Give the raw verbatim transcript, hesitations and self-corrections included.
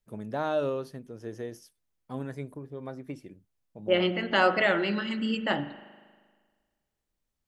recomendados, entonces es aún así incluso más difícil. ¿Te has Como, intentado crear una imagen digital?